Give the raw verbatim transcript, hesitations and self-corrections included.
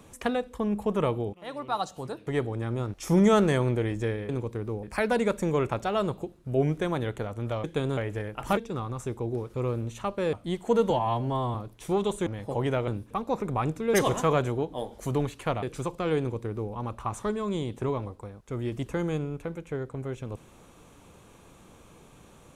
스켈레톤 코드라고 해골바가지 코드? 그게 뭐냐면 중요한 내용들을 이제 있는 것들도 팔다리 같은 걸 다 잘라놓고 몸때만 이렇게 놔둔다. 그때는 이제 팔지는 않았을 거고 저런 샵에 이 코드도 아마 주어졌을 때 어. 거기다가 빵꾸가 그렇게 많이 뚫려서 고쳐가지고 어. 구동시켜라. 주석 달려있는 것들도 아마 다 설명이 들어간 걸 거예요. 저 위에 determine temperature conversion